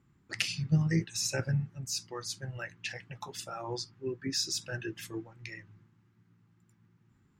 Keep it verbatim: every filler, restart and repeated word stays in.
Accumulate seven unsportsmanlike technical fouls will be suspended for one game.